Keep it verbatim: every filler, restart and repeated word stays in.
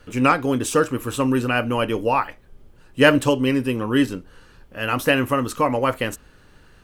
You're not going to search me for some reason I have no idea why. You haven't told me anything, no reason. And I'm standing in front of his car. My wife can't.